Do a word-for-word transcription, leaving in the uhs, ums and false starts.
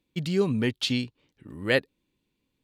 ꯏꯗꯤꯌꯣ Mirchi, red